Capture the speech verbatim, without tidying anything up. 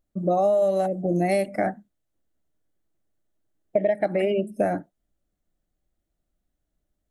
Bola, boneca, quebra-cabeça.